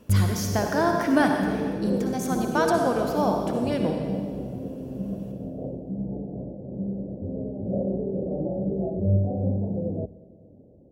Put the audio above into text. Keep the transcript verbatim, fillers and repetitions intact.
자르시다가 그만! 인터넷 선이 빠져버려서 종일 먹고.